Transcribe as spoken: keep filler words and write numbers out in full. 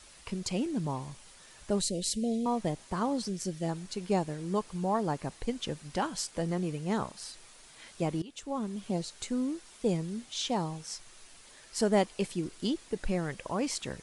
contain them all, though so small that thousands of them together look more like a pinch of dust than anything else. Yet each one has two thin shells, so that if you eat the parent oyster,